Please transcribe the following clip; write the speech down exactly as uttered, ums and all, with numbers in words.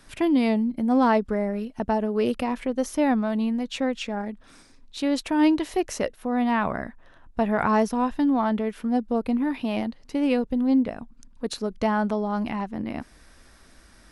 Afternoon in the library, about a week after the ceremony in the churchyard. She was trying to fix it for an hour, but her eyes often wandered from the book in her hand to the open window, which looked down the long avenue.